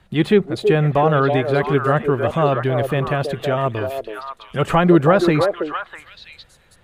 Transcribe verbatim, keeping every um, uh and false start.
You too. That's Jen Bonner, the executive director of the Hub, doing a fantastic job of, you know, trying to address a